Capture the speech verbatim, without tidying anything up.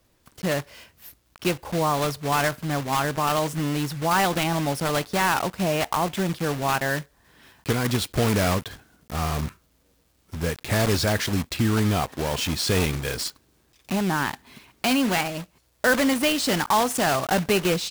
to give koalas water from their water bottles, and these wild animals are like, yeah, okay, I'll drink your water. Can I just point out um, that Kat is actually tearing up while she's saying this? I am not. Anyway, urbanization, also a big issue.